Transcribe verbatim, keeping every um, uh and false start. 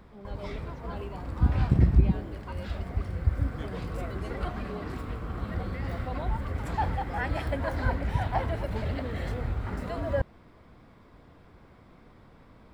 Una doble personalidad. ¿Cómo? Ah, ya, entonces, entonces